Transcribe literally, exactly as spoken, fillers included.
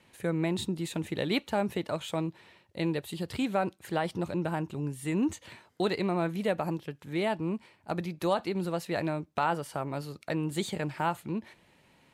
für Menschen, die schon viel erlebt haben, vielleicht auch schon in der Psychiatrie waren, vielleicht noch in Behandlung sind oder immer mal wieder behandelt werden, aber die dort eben sowas wie eine Basis haben, also einen sicheren Hafen.